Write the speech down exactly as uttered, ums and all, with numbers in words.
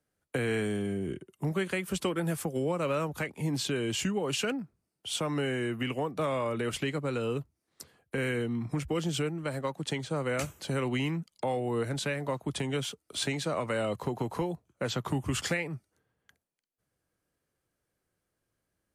Øh, hun kunne ikke rigtig forstå den her furore, der har været omkring hendes øh, syvårige søn, som øh, ville rundt og lave slikkerballade. Øh, hun spurgte sin søn, hvad han godt kunne tænke sig at være til Halloween, og øh, han sagde, at han godt kunne tænke, tænke sig at være K K K, altså Ku Klux Klan.